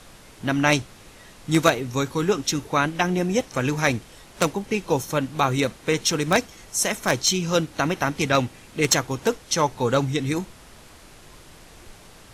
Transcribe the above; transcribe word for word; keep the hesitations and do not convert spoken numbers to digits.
năm nay. Như vậy, với khối lượng chứng khoán đang niêm yết và lưu hành, Tổng công ty cổ phần bảo hiểm Petrolimex sẽ phải chi hơn tám mươi tám tỷ đồng để trả cổ tức cho cổ đông hiện hữu.